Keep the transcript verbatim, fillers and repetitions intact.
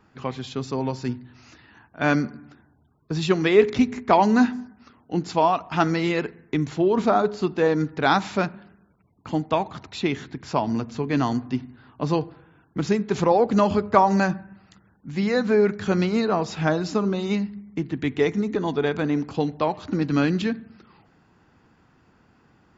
Du kannst es schon solo sein. Ähm, es ist um Wirkung gegangen. Und zwar haben wir im Vorfeld zu dem Treffen Kontaktgeschichten gesammelt, sogenannte. Also, wir sind der Frage nachgegangen, wie wirken wir als Heilsarmee in den Begegnungen oder eben im Kontakt mit Menschen